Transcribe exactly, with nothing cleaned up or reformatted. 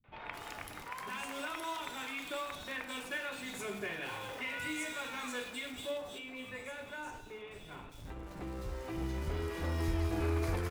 Saludamos a Javito de Cruceros Sin Fronteras, que sigue pasando el tiempo y ni te canta ni deja.